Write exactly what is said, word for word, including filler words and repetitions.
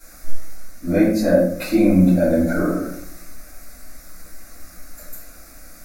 later king and emperor.